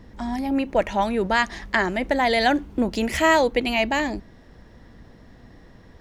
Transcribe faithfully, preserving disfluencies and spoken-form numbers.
อ๋อยังมีปวดท้องอยู่บ้างอ่าไม่เป็นไรเลยแล้วหนูกินข้าวเป็นยังไงบ้าง